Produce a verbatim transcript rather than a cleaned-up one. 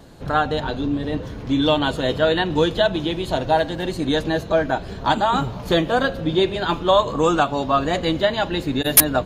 ते अजून मेरेन दिल्लो ना. सो ह्याच्या वयल्यान गोयच्या बीजेपी सरकाराचे तरी सिरियसनेस कळटा. आता सेंटरच बीजेपीन आपलो रोल दाखोवपाक जाय, तेंच्यांनी आपली सिरियसनेस दाखोवपाक